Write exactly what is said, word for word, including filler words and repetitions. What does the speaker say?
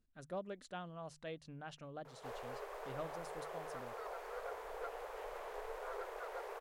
As God looks down on our state and national legislatures, he holds us responsible.